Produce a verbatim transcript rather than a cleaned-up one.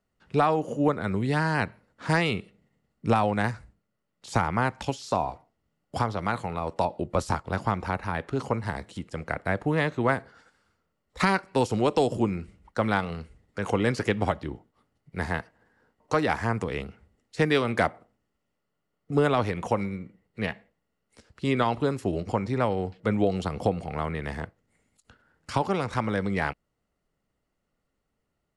เราควรอนุญาตให้เรานะสามารถทดสอบความสามารถของเราต่ออุปสรรคและความท้าทายเพื่อค้นหาขีดจำกัดได้พูดง่ายๆคือว่าถ้าตัวสมมติว่าตัวคุณกำลังเป็นคนเล่นสเก็ตบอร์ดอยู่นะฮะก็อย่าห้ามตัวเองเช่นเดียวกันกับเมื่อเราเห็นคนเนี่ยพี่น้องเพื่อนฝูงคนที่เราเป็นวงสังคมของเราเนี่ยนะฮะเขากำลังทำอะไรบางอย่าง